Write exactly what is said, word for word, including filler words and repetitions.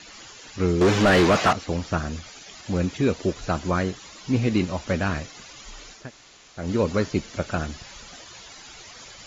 หรือในวัฏสงสารเหมือนเชือกผูกสัตว์ไว้มิให้ดินออกไปได้สังโยชน์ไว้สิบประการ